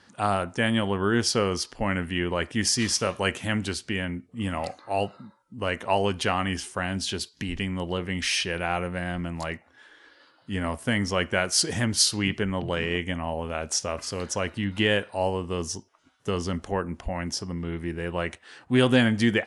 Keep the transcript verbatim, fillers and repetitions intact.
uh, Daniel LaRusso's point of view, like you see stuff like him just being, you know, all like all of Johnny's friends just beating the living shit out of him and like, you know, things like that, him sweeping the leg and all of that stuff. So it's like you get all of those those important points of the movie. They like wheeled in and do the